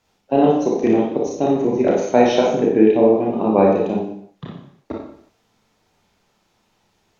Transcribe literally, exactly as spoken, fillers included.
Danach zog sie nach Potsdam, wo sie als freischaffende Bildhauerin arbeitete.